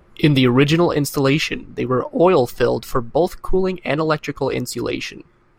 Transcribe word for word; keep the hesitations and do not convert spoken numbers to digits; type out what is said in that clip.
In the original installation, they were oil-filled for both cooling and electrical insulation.